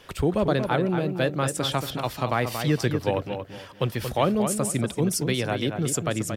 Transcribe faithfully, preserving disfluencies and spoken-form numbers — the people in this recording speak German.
Oktober bei den Ironman-Weltmeisterschaften auf Hawaii Vierte geworden. Und wir freuen uns, dass sie mit uns über ihre Erlebnisse bei diesem